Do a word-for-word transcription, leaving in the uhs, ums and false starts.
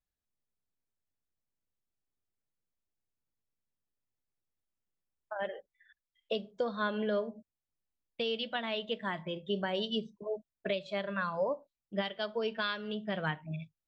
और एक तो हम लोग तेरी पढ़ाई के खातिर कि भाई इसको प्रेशर ना हो, घर का कोई काम नहीं करवाते हैं।